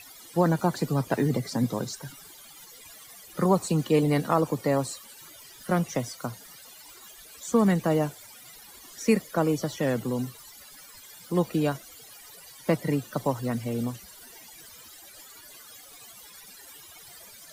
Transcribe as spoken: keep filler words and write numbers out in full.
vuonna kaksituhattayhdeksäntoista. Ruotsinkielinen alkuteos Francesca. Suomentaja Sirkka-Liisa Sjöblom. Lukija Petriikka Pohjanheimo.